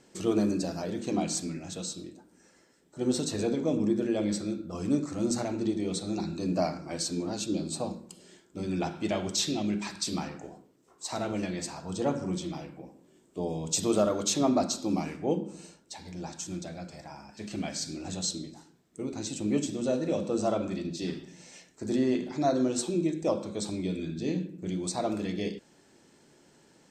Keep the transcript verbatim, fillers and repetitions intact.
드러내는 자다 이렇게 말씀을 하셨습니다. 그러면서 제자들과 무리들을 향해서는 너희는 그런 사람들이 되어서는 안 된다 말씀을 하시면서 너희는 랍비라고 칭함을 받지 말고 사람을 향해서 아버지라 부르지 말고 또 지도자라고 칭함받지도 말고 자기를 낮추는 자가 되라 이렇게 말씀을 하셨습니다. 그리고 당시 종교 지도자들이 어떤 사람들인지 그들이 하나님을 섬길 때 어떻게 섬겼는지 그리고 사람들에게